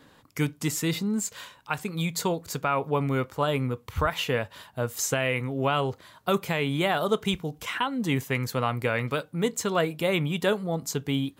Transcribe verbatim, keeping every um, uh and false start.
good decisions. I think you talked about when we were playing the pressure of saying, well, okay, yeah, other people can do things when I'm going, but mid to late game, you don't want to be